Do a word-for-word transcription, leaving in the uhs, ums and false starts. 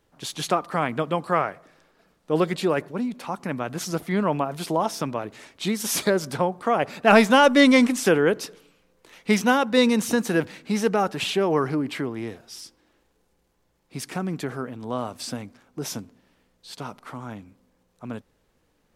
Just, just stop crying. Don't, don't cry. They'll look at you like, what are you talking about? This is a funeral. I've just lost somebody. Jesus says, don't cry. Now, he's not being inconsiderate. He's not being insensitive. He's about to show her who he truly is. He's coming to her in love, saying, listen, stop crying. I'm going to